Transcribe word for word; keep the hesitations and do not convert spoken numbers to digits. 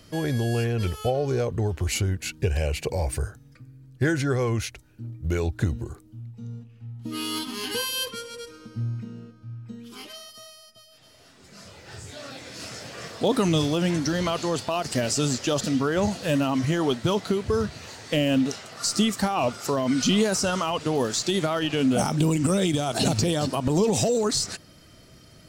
Knowing the land and all the outdoor pursuits it has to offer. Here's your host, Bill Cooper. Welcome to the Living Dream Outdoors podcast. This is Justin Breel, and I'm here with Bill Cooper and Steve Cobb from G S M Outdoors. Steve, how are you doing today? I'm doing great. I, I tell you, I'm, I'm a little hoarse.